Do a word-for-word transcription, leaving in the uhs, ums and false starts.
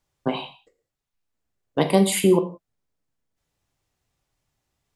واحد. ما كانش في وقت.